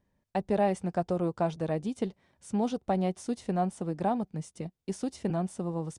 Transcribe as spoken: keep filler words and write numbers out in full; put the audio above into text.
опираясь на которую каждый родитель сможет понять суть финансовой грамотности и суть финансового воспитания.